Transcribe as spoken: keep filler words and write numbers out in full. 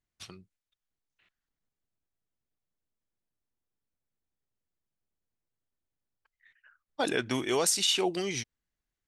Olha, do- eu assisti alguns